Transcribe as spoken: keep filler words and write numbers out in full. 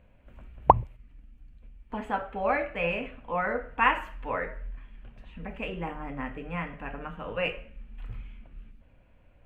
pasaporte or passport. Siyempre, kailangan natin yan para makauwi.